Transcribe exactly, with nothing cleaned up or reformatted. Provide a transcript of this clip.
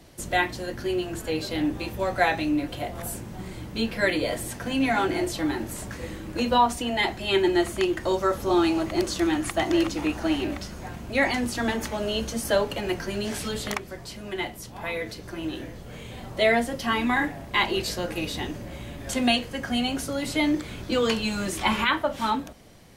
Back to the cleaning station before grabbing new kits. Be courteous. Clean your own instruments. We've all seen that pan in the sink overflowing with instruments that need to be cleaned. Your instruments will need to soak in the cleaning solution for two minutes prior to cleaning. There is a timer at each location. To make the cleaning solution, you will use a half a pump